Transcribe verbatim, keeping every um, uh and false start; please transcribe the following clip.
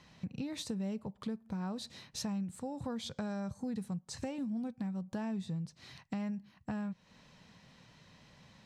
De eerste week op Clubhouse zijn volgers uh, groeiden van tweehonderd naar wel duizend. En uh,